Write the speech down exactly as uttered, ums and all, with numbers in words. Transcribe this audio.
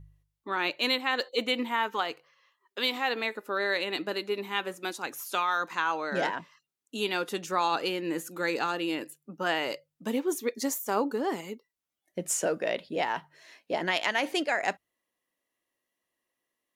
Right. And it had, it didn't have like, I mean, it had America Ferrera in it, but it didn't have as much like star power, yeah. you know, to draw in this great audience. But, but it was re- just so good. It's so good. Yeah. Yeah. And I, and I think our episode